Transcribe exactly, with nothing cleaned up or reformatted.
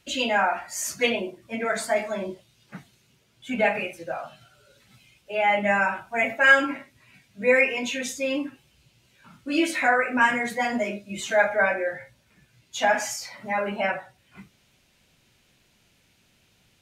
teaching uh, spinning, indoor cycling, two decades ago. And uh, what I found very interesting, we used heart rate monitors then. They you strapped around your chest. Now we have